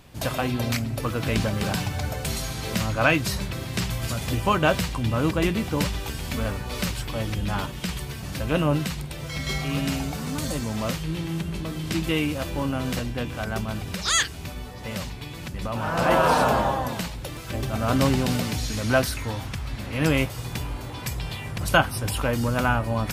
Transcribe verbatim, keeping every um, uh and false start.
tsaka yung pagkakaiba nila, mga ka-rides. But before that, kung bago kayo dito, well, subscribe nyo na. Sa ganun, eh, malay mo, magbigay ako ng dagdag kaalaman sa iyo. Diba mga ka-rides? Kahit ano-ano yung vlogs ko. Anyway, basta, subscribe mo na lang ako.